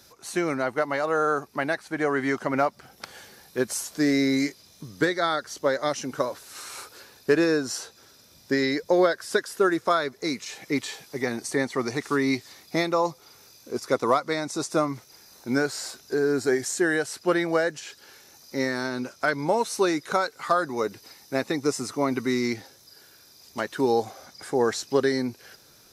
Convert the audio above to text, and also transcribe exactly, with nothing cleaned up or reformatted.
soon. I've got my other, my next video review coming up. It's the Big Ox by Oshkosh. It is the O X six thirty-five H. H, again, it stands for the hickory handle. It's got the rot band system, and this is a serious splitting wedge. And I mostly cut hardwood, and I think this is going to be my tool for splitting